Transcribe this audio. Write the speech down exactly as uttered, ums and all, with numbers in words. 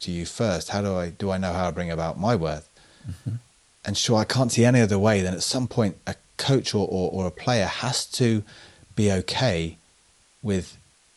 to you first? How do I do I know how to bring about my worth? Mm-hmm. And sure, I can't see any other way than at some point a coach or, or, or a player has to be okay with